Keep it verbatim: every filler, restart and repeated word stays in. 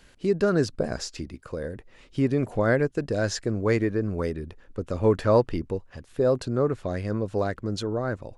He had done his best, he declared. He had inquired at the desk and waited and waited, but the hotel people had failed to notify him of Lackman's arrival.